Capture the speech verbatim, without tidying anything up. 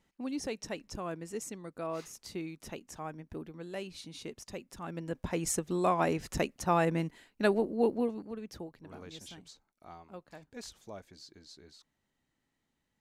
When you say take time, is this in regards to take time in building relationships, take time in the pace of life, take time in, you know, what what what, what are we talking about? Relationships. Um, okay. Pace of life is, is, is